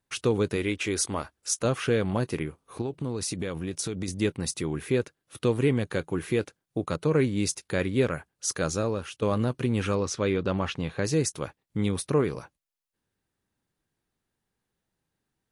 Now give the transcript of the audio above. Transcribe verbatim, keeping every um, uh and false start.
что в этой речи Эсма, ставшая матерью, хлопнула себя в лицо бездетности Ульфет, в то время как Ульфет, у которой есть карьера, сказала, что она принижала свое домашнее хозяйство, не устроила.